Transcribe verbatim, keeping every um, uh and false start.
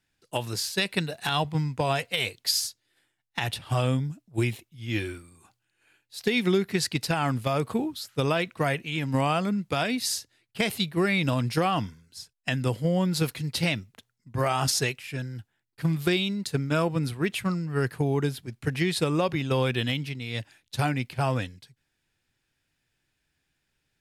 of the second album by X, At Home With You. Steve Lucas, guitar and vocals, the late great Ian Ryland, bass, Kathy Green on drums, and the Horns of Contempt brass section convened to Melbourne's Richmond Recorders with producer Lobby Lloyd and engineer Tony Cohen.